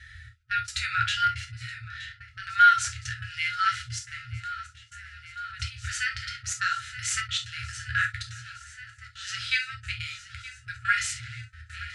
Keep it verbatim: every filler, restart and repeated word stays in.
There was too much love with him, and the mask is only a lifeless thing. But he presented himself essentially as an actor, as a human being, aggressive,